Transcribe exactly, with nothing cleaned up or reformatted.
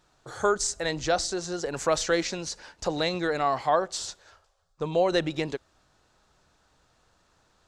hurts and injustices and frustrations to linger in our hearts, the more they begin to